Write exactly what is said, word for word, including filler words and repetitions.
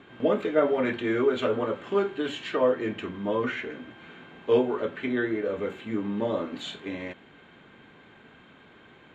One thing I want to do is I want to put this chart into motion over a period of a few months, and